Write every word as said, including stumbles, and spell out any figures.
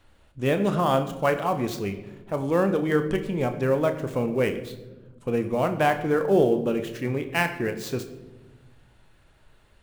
Then the Hans, quite obviously, have learned that we are picking up their electrophone waves, for they've gone back to their old but extremely accurate system.